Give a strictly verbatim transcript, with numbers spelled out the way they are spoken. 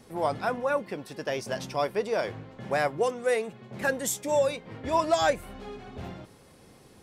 Everyone, and welcome to today's Let's Try video, where one ring can destroy your life.